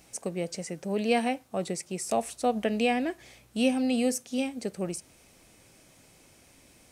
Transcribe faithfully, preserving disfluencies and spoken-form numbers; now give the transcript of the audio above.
इसको भी अच्छे से धो लिया है और जो इसकी सॉफ्ट सॉफ्ट डंडियाँ है ना, ये हमने यूज़ की हैं जो थोड़ी सी